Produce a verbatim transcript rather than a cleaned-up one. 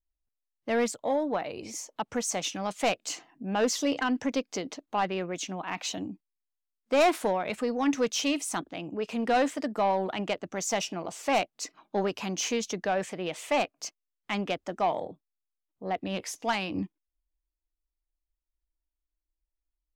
There is always a processional effect, mostly unpredicted by the original action. Therefore, if we want to achieve something, we can go for the goal and get the processional effect, or we can choose to go for the effect and get the goal. Let me explain.